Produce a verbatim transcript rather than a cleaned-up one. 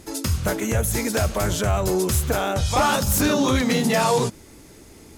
Так я всегда, пожалуйста, поцелуй меня.